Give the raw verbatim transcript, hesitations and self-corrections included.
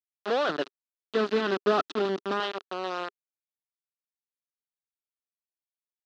More that Josiana brought to mind.